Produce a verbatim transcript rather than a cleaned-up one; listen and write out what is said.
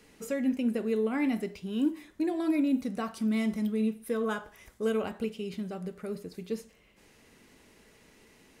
Certain things that we learn as a team, we no longer need to document and really fill up little applications of the process. We just